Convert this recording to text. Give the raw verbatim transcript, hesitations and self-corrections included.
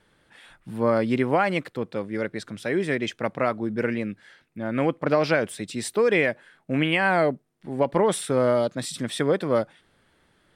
в Ереване, кто-то в Европейском Союзе, речь про Прагу и Берлин. Но вот продолжаются эти истории. У меня вопрос относительно всего этого.